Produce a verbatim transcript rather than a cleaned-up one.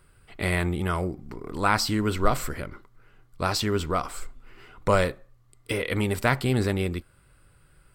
And, you know, last year was rough for him. Last year was rough. But, I mean, if that game is any indication,